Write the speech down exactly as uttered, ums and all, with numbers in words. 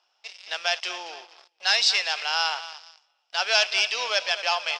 Number two, nine shin amla. Now we are D two weapon.